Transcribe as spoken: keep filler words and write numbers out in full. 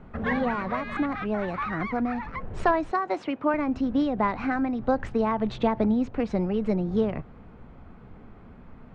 Yeah, that's not really a compliment. So I saw this report on T V about how many books the average Japanese person reads in a year.